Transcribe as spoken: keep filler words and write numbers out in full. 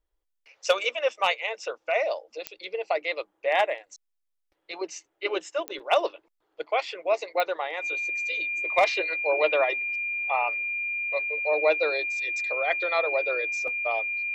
So even if my answer failed, if even if I gave a bad answer, it would it would still be relevant. The question wasn't whether my answer succeeds. The question, or whether I, um, or, or whether it's it's correct or not, or whether it's um,